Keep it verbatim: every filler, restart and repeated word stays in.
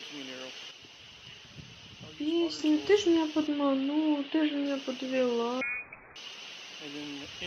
Песня, ты же меня подманула, ты же меня подвела.